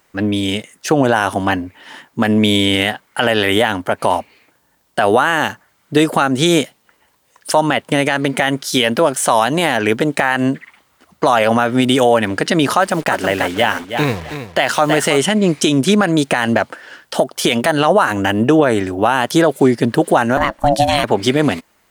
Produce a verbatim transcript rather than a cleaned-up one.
มันมีช่วงเวลาของมันมันมีอะไรหลายอย่างประกอบแต่ว่าด้วยความที่ฟอร์แมตในการเป็นการเขียนตัวอักษรเนี่ยหรือเป็นการปล่อยออกมาวิดีโอเนี่ยมันก็จะมีข้อจำกัดหลายๆอย่างแต่ conversation จริงๆที่มันมีการแบบถกเถียงกันระหว่างนั้นด้วยหรือว่าที่เราคุยกันทุกวันว่าแบบคนคิดยังไงผมคิดไม่เหมือน